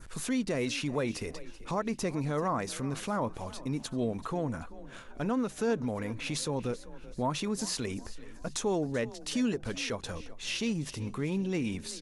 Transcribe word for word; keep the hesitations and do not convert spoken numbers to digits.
For three days she waited, hardly taking her eyes from the flower pot in its warm corner, and on the third morning she saw that, while she was asleep, a tall red tulip had shot up, sheathed in green leaves.